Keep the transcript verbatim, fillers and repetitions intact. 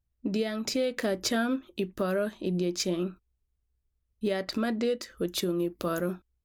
Dyang tye ka cam i poto i dye ceng. Yat madit ocung i poto.